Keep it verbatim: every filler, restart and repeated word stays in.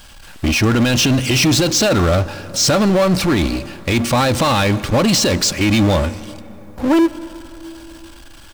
Be sure to mention Issues Etc. seven one three, eight five five, two six eight one. When